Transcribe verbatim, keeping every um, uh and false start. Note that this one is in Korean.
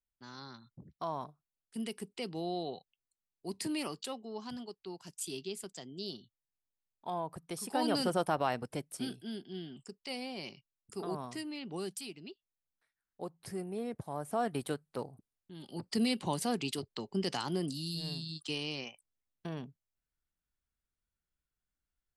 나. 어. 근데 그때 뭐, 오트밀 어쩌고 하는 것도 같이 얘기했었잖니? 어, 그때 시간이 그거는, 없어서 다 말 응, 못했지. 응, 응. 그때 그 어. 오트밀 뭐였지, 이름이? 오트밀 버섯 리조또. 응, 오트밀 버섯 리조또. 근데 나는 응, 이게 응.